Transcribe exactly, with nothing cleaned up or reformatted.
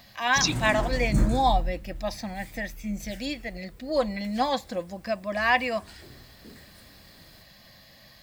a sì. parole nuove che possono essersi inserite nel tuo, nel nostro vocabolario